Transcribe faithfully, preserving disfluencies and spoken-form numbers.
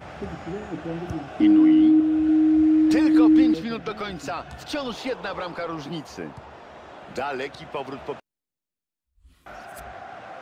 Inui. Tylko pięć minut do końca. Wciąż jedna bramka różnicy. Daleki powrót po